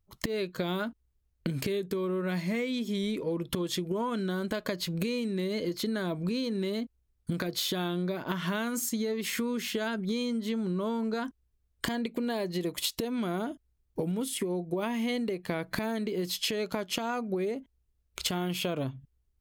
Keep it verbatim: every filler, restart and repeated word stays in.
kuteeka nketorora haihi orutookye rwona ntakakibwine eki nabwine nkakishanga ahansi y'ebishusha byingi munonga kandi kunagire kukitema omusyo gwahendeka kandi ekicweka kyagwe kyanshara.